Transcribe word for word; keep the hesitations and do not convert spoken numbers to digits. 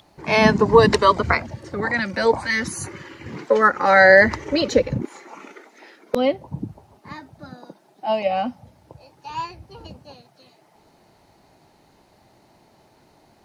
and the wood to build the frame. So we're gonna build this for our meat chickens. Wood? Apple. Oh yeah.